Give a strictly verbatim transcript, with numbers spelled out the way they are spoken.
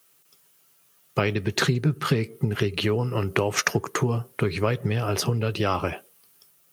Beide Betriebe prägten Region und Dorfstruktur durch weit mehr als hundert Jahre.